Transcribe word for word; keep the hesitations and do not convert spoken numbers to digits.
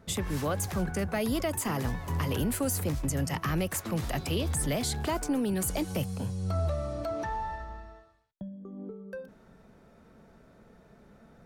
Chip Rewards-Punkte bei jeder Zahlung. Alle Infos finden Sie unter amex.at slash platinum-entdecken.